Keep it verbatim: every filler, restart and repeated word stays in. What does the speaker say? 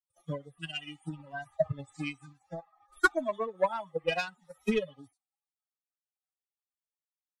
Ferguson, I used in the last couple of seasons. So it took him a little while to get onto the field.